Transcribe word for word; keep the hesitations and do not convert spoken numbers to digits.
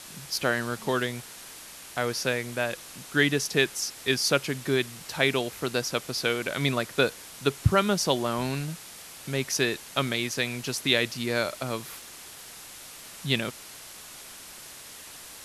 starting recording, I was saying that Greatest Hits is such a good title for this episode. I mean, like, the, the premise alone makes it amazing. Just the idea of, you know,